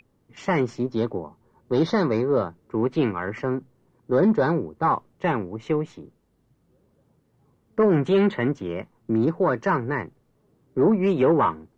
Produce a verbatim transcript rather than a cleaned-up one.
善习结果，为善为恶，逐境而生，轮转五道，暂无休息。动经沉结，迷惑障难，如鱼有网，